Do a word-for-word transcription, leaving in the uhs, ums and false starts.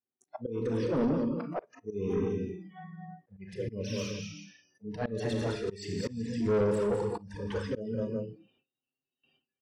meditación de meternos entrar en ese espacio de silencio o concentración